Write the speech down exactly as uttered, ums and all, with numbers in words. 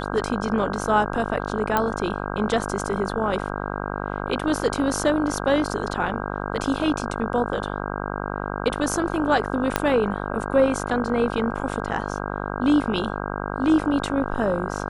that he did not desire perfect legality, in justice to his wife. It was that he was so indisposed at the time that he hated to be bothered. It was something like the refrain of Gray's Scandinavian prophetess, "Leave me, leave me to repose."